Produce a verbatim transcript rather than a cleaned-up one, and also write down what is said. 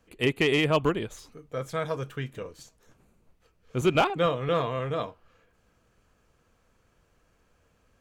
A K A Halbridius. That's not how the tweet goes. Is it not? No, no, no.